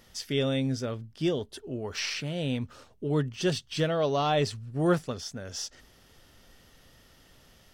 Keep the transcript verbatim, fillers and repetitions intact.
feelings of guilt or shame or just generalized worthlessness.